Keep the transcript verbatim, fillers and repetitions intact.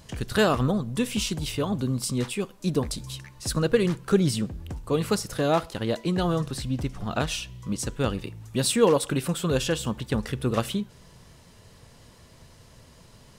que très rarement, deux fichiers différents donnent une signature identique. C'est ce qu'on appelle une collision. Encore une fois, c'est très rare car il y a énormément de possibilités pour un hash, mais ça peut arriver. Bien sûr, lorsque les fonctions de hachage sont appliquées en cryptographie,